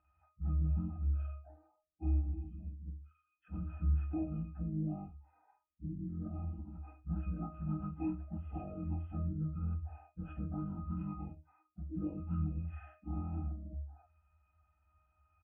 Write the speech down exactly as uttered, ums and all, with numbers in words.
Mas relativamente à educação e à saúde, não estou bem a ver qual deles uh,